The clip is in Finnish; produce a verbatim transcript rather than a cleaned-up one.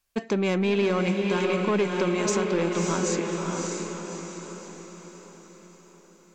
Työttömiä miljoonittain ja kodittomia satoja tuhansia.